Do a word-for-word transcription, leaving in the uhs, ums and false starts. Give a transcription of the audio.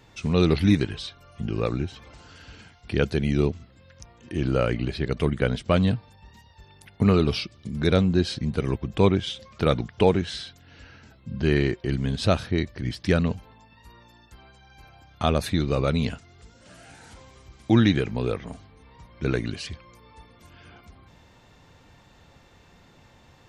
es uno de los líderes indudables que ha tenido la Iglesia Católica en España, uno de los grandes interlocutores, traductores del mensaje cristiano a la ciudadanía, un líder moderno de la Iglesia.